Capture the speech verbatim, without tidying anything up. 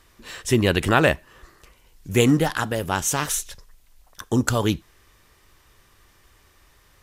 sind ja der Knaller. Wenn du aber was sagst und korrigierst,